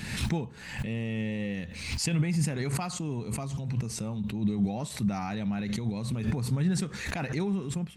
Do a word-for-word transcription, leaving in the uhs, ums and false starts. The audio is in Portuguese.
Pô, é, sendo bem sincero, eu faço, eu faço computação, tudo, eu gosto da área, uma área que eu gosto, mas, pô, imagina se eu... Cara, eu sou uma pessoa